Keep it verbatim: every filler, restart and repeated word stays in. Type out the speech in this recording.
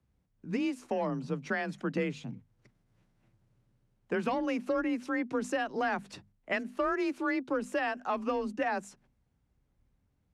these forms of transportation. There's only thirty-three percent left, and thirty-three percent of those deaths